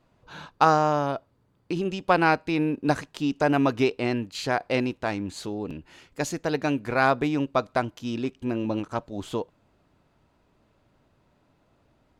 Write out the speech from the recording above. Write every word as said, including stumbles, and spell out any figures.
Ah, hindi pa natin nakikita na mag-e-end siya anytime soon. Kasi talagang grabe yung pagtangkilik ng mga kapuso.